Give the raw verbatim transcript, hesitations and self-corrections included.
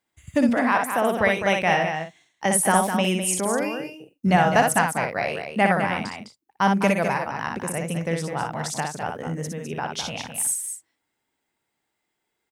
and perhaps celebrate like a, a self-made story. No, that's not quite right. Never mind. I'm going to go back on that because I think there's a lot more stuff about in this movie about chance.